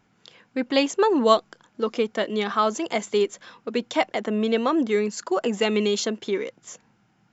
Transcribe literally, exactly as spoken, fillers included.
Replacement work located near housing estates will be kept at the minimum during school examination periods